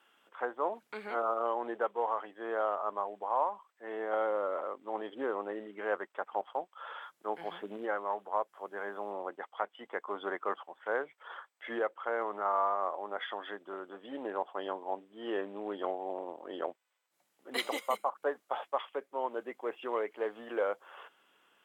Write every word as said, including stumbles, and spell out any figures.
treize ans. Mmh. Euh, on est d'abord arrivé à, à Maroubra et euh, on est venu, on a immigré avec quatre enfants. Donc mmh. on s'est mis à Maroubra pour des raisons, on va dire, pratiques à cause de l'école française. Puis après, on a, on a changé de, de vie, mes enfants ayant grandi et nous ayant, ayant n'étant pas, parfait, pas parfaitement en adéquation avec la ville